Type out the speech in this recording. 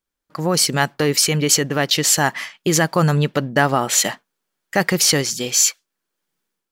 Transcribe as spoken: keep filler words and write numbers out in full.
восемь, а то и в семьдесят два часа, и законам не поддавался. Как и все здесь.